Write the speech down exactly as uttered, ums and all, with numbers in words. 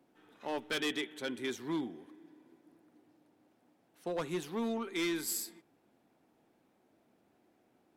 of Benedict and his rule. For his rule is